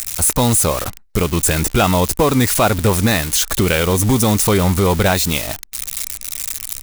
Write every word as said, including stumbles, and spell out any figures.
Sponsor. Producent plamoodpornych farb do wnętrz, które rozbudzą Twoją wyobraźnię.